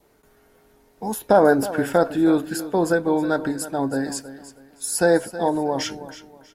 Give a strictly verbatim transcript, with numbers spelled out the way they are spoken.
Most parents prefer to use disposable nappies nowadays, to save on washing.